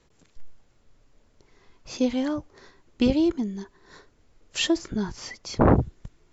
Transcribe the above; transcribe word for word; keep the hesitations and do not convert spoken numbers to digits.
сериал беременна в шестнадцать